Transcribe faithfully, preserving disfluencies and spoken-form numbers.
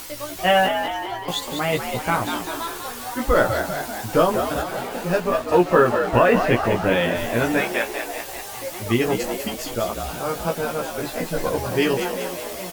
Uh, was het voor mij even kaas. Super. Dan hebben we over Bicycle Day. En dan denk je, Wereldfietsdag. Maar we gaan het specifiek hebben over Wereldfietsdag.